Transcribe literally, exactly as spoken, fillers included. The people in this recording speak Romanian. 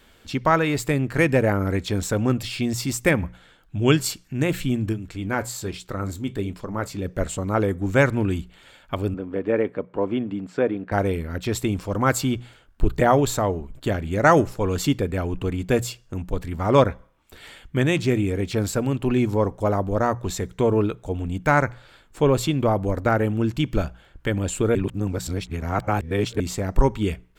Principală este încrederea în recensământ și în sistem, mulți nefiind înclinați să-și transmită informațiile personale guvernului, având în vedere că provin din țări în care aceste informații puteau sau chiar erau folosite de autorități împotriva lor. Managerii recensământului vor colabora cu sectorul comunitar, folosind o abordare multiplă, pe măsură ce se apropie.